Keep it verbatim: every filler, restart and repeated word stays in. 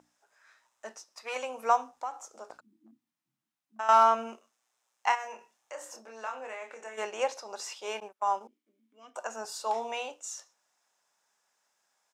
het tweelingvlampad. Dat um, en is het belangrijk dat je leert onderscheiden van wat is een soulmate